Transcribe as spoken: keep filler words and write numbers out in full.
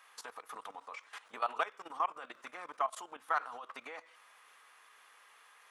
صيف ألفين وتمنتاشر. يبقى لغايه النهارده الاتجاه بتاع صوب الفعل هو اتجاه